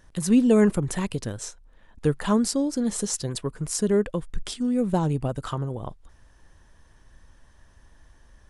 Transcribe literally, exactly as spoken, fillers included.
As we learn from Tacitus, their counsels and assistance were considered of peculiar value by the Commonwealth.